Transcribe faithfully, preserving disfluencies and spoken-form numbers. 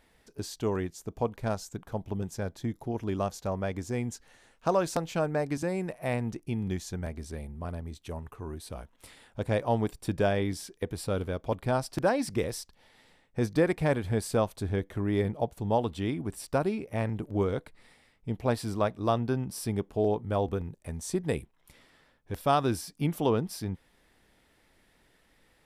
A Story. It's the podcast that complements our two quarterly lifestyle magazines, Hello Sunshine Magazine and In Noosa Magazine. My name is John Caruso. Okay, on with today's episode of our podcast. Today's guest has dedicated herself to her career in ophthalmology with study and work in places like London, Singapore, Melbourne and Sydney. Her father's influence in